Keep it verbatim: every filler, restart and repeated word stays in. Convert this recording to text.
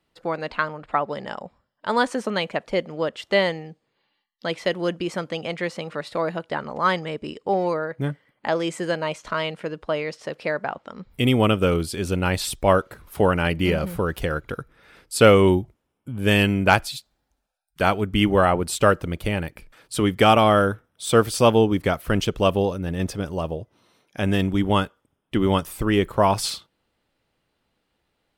born, the town would probably know. Unless it's something kept hidden, which then, like I said, would be something interesting for story hook down the line, maybe. Or yeah. at least is a nice tie-in for the players to care about them. Any one of those is a nice spark for an idea mm-hmm. for a character. So then that's that would be where I would start the mechanic. So we've got our surface level, we've got friendship level, and then intimate level. And then we want, do we want three across